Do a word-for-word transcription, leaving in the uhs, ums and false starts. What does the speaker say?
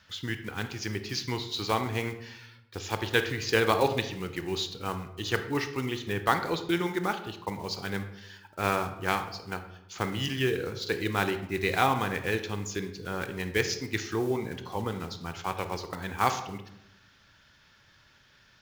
Mythen Antisemitismus zusammenhängen. Das habe ich natürlich selber auch nicht immer gewusst. Ähm, ich habe ursprünglich eine Bankausbildung gemacht. Ich komme aus einem äh, ja, aus einer Familie aus der ehemaligen D D R. Meine Eltern sind äh, in den Westen geflohen, entkommen. Also mein Vater war sogar in Haft und